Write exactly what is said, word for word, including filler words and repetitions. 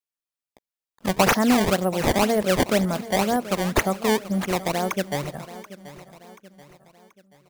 La façana és arrebossada i resta emmarcada per un sòcol i uns laterals de pedra.